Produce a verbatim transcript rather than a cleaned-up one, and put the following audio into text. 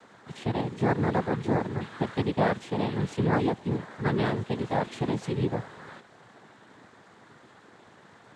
Parte di carcere non si va più, ma neanche di carcere si vive.